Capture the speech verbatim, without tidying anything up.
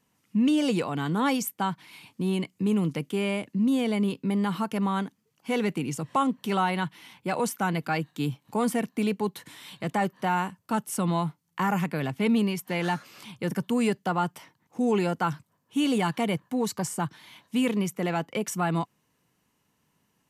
miljoona naista, niin minun tekee mieleni mennä hakemaan helvetin iso pankkilaina ja ostaa ne kaikki konserttiliput ja täyttää katsomo ärhäköillä feministeillä, jotka tuijottavat huuliota hiljaa kädet puuskassa, virnistelevät ex-vaimo